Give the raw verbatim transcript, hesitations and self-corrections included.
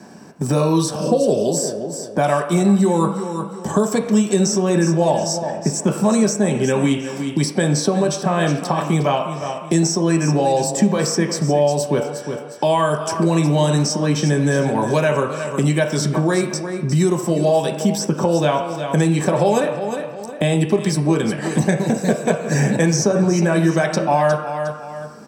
those holes that are in your perfectly insulated walls. It's the funniest thing. You know, we, we spend so much time talking about insulated walls, two by six walls with R twenty-one insulation in them or whatever, and you got this great, beautiful wall that keeps the cold out, and then you cut a hole in it, and you put a piece of wood in there. And suddenly now you're back to R